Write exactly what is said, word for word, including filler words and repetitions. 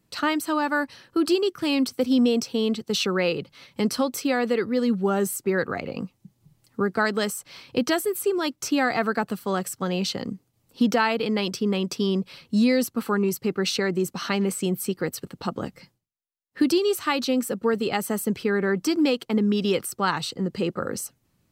times, however, Houdini claimed that he maintained the charade and told T R that it really was spirit writing. Regardless, it doesn't seem like T R ever got the full explanation. He died in nineteen nineteen, years before newspapers shared these behind-the-scenes secrets with the public. Houdini's hijinks aboard the S S Imperator did make an immediate splash in the papers.